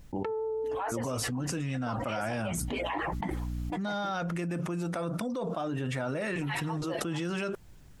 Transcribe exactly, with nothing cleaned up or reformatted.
Eu gosto muito de ir na praia. Não, é porque depois eu tava tão dopado de antialérgico que nos outros dias eu já